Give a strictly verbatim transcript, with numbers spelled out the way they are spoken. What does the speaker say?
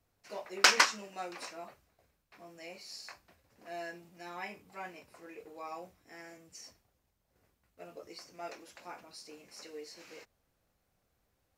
got the original motor on this. Um, now I ain't run it for a little while, and when I got this the motor was quite rusty, and it still is a bit.